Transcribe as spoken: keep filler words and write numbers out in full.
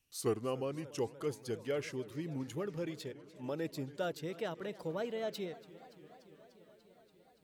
સરનામાની ચોક્કસ જગ્યા શોધવી મૂંઝવણભરી છે. મને ચિંતા છે કે આપણે ખોવાઈ રહ્યા છીએ.